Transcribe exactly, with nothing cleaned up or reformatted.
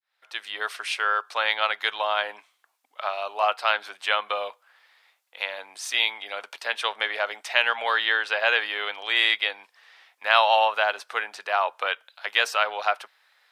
year for sure, playing on a good line uh, a lot of times with Jumbo, and seeing, you know, the potential of maybe having ten or more years ahead of you in the league, and now all of that is put into doubt. But I guess I will have to